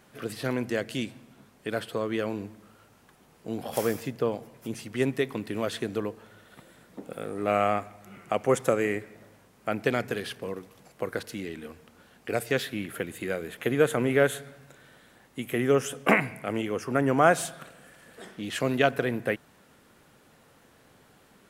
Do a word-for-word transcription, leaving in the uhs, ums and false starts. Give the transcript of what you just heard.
Precisamente aquí eras todavía un, un jovencito incipiente, continúa siéndolo la apuesta de Antena tres por, por Castilla y León. Gracias y felicidades. Queridas amigas y queridos amigos, un año más y son ya treinta y